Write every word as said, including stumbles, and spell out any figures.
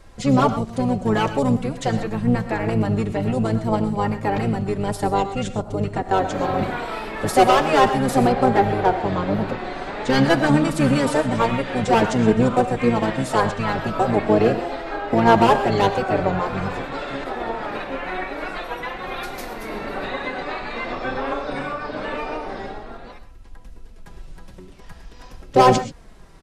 માં ભક્તોનું ઘોડાપુર ઉમટ્યું. ચંદ્રગ્રહણના કારણે મંદિર વહેલું બંધ થવાનું હોવાને કારણે મંદિરમાં સવારથી જ ભક્તોની કતાર જોવા મળી. તો સવારની આરતીનો સમય પણ વહેલો રાખવામાં આવ્યો હતો. ચંદ્રગ્રહણની સીધી અસર ધાર્મિક પૂજા અર્ચન વિધિ ઉપર થતી હોવાથી સાંજની આરતી પર બપોરે પોણા બાર કલાકે કરવામાં આવી હતી. તો